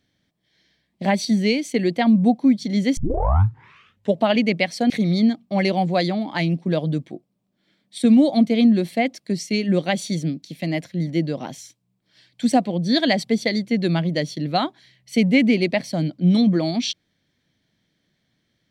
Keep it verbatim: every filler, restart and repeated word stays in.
Racisé, c'est le terme beaucoup utilisé pour parler des personnes qui discriminent en les renvoyant à une couleur de peau. Ce mot entérine le fait que c'est le racisme qui fait naître l'idée de race. Tout ça pour dire, la spécialité de Marie da Silva, c'est d'aider les personnes non blanches